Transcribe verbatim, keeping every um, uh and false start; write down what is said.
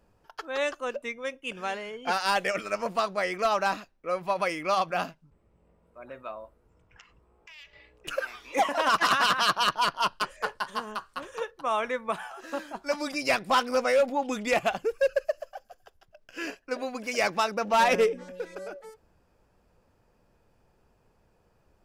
แม่คนจริงแม่งกลิ่นมาเลยอ่าเดี๋ยวเรามาฟังใหม่อีกรอบนะเราฟังใหม่อีกรอบนะมันได้เบาเบาได้เบาแล้วมึงจะอยากฟังทำไมว่าพวกมึงเนี่ยแล้วพวกมึงจะอยากฟังทำไม